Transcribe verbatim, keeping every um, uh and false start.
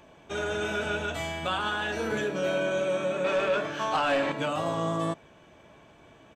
By the river, I am gone.